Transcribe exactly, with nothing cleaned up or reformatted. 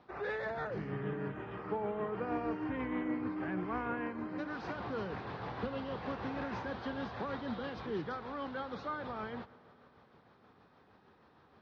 Here's for the feast and line. Intercepted. Coming up with the interception is Cargan Baskey. Got room down the sideline.